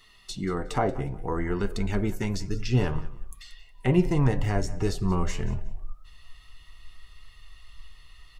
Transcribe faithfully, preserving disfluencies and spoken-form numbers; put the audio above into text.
you're typing, or you're lifting heavy things at the gym, anything that has this motion